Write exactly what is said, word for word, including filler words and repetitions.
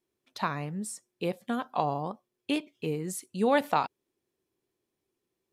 times, if not all, it is your thought.